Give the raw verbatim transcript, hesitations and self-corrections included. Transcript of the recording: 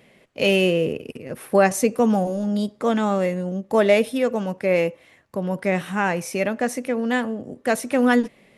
eh, fue así como un ícono en un colegio, como que, como que, ajá, hicieron casi que una, un- casi que un altar